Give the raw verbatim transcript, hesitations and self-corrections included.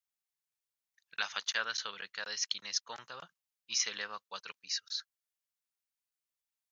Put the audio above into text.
La fachada sobre cada esquina es cóncava y se eleva cuatro pisos.